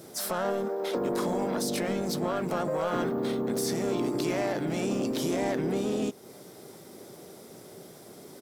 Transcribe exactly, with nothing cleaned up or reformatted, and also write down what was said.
It's fine, you pull my strings one by one until you get me, get me.